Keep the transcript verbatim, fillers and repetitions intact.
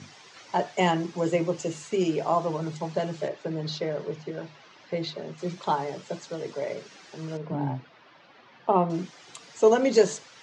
uh, and was able to see all the wonderful benefits and then share it with your patients, your clients. That's really great. I'm really glad. Mm. Um, so let me just